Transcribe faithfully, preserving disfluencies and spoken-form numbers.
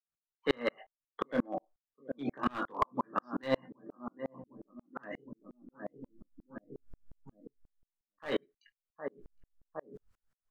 えー、とてもいいかなと思いますね。はい。はい。はい。はい。